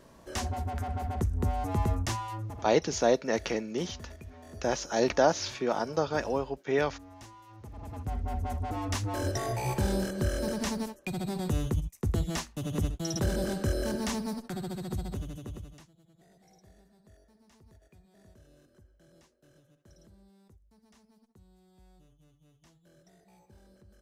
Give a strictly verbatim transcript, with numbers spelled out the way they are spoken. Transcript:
Beide Seiten erkennen nicht, dass all das für andere Europäer